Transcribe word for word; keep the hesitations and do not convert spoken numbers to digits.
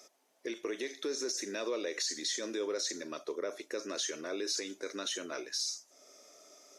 El proyecto es destinado a la exhibición de obras cinematográficas nacionales e internacionales.